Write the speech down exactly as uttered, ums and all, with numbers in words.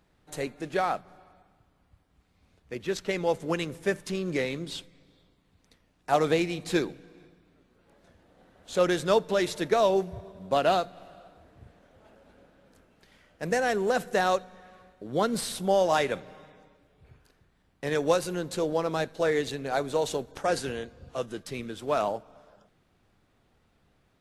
take the job. They just came off winning fifteen games out of eighty-two. So there's no place to go but up. And then I left out one small item. And it wasn't until one of my players, and I was also president of the team as well,